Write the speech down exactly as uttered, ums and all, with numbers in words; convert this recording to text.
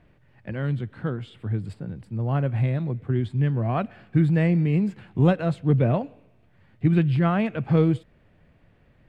and earns a curse for his descendants. And the line of Ham would produce Nimrod, whose name means, let us rebel. He was a giant opposed